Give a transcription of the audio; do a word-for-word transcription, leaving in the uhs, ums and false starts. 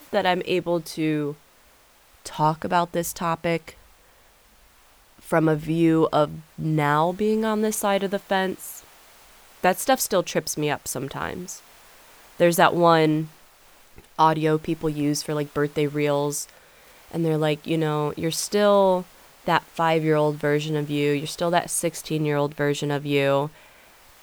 that I'm able to talk about this topic from a view of now being on this side of the fence. That stuff still trips me up sometimes. There's that one audio people use for like birthday reels, and they're like, you know, you're still that five-year-old version of you, you're still that sixteen-year-old version of you,